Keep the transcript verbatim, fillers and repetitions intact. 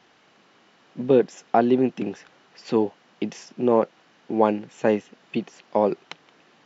Birds are living things, so it's not one size fits all.